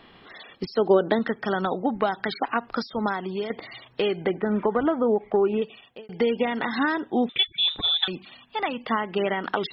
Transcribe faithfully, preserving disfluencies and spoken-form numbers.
isagoo dhanka kalena ugu baaqay shacabka Soomaaliyeed ee degan gobolada waqooyi ee deegaan ahaan uu inay taageeraan